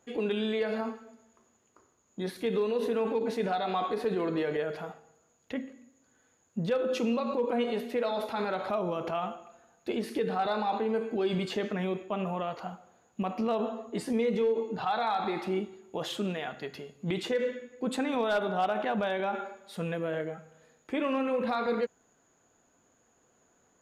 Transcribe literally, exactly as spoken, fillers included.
कुंडली लिया था जिसके दोनों सिरों को किसी धारा मापी से जोड़ दिया गया था। ठीक, जब चुंबक को कहीं स्थिर अवस्था में रखा हुआ था तो इसके धारा मापी में कोई विक्षेप नहीं उत्पन्न हो रहा था, मतलब इसमें जो धारा आती थी वह शून्य आती थी, विक्षेप कुछ नहीं हो रहा तो धारा क्या बहेगा, शून्य बहेगा। फिर उन्होंने उठा करके